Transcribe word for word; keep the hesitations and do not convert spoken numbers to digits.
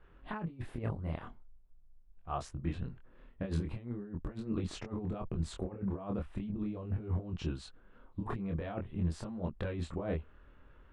How do you feel now?" asked the bittern, as the kangaroo presently struggled up and squatted rather feebly on her haunches, looking about in a somewhat dazed way.